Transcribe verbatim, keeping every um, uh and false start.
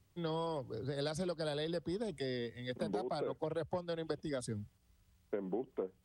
No, él hace lo que la ley le pide, que en esta etapa no corresponde a una investigación. Se embuste.